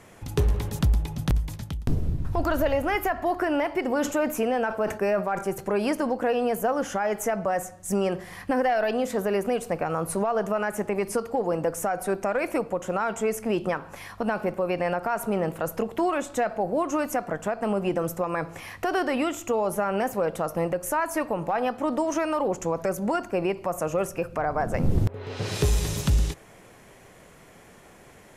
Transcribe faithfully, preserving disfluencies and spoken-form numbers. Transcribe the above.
Укрзалізниця поки не підвищує ціни на квитки. Вартість проїзду в Україні залишається без змін. Нагадаю, раніше залізничники анонсували дванадцятивідсоткову індексацію тарифів, починаючи із квітня. Однак відповідний наказ Мінінфраструктури ще погоджується причетними відомствами. Та додають, що за несвоєчасну індексацію компанія продовжує нарощувати збитки від пасажирських перевезень.